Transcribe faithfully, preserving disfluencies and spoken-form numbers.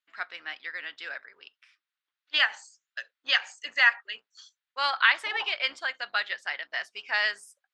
prepping that you're going to do every week. Yes. Yes, exactly. Well, I say we get into like the budget side of this because